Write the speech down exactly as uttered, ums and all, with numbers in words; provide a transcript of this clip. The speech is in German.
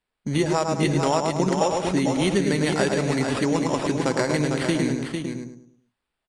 Wir haben in Nord- und Ostsee jede Menge alter Munition aus den vergangenen Kriegen.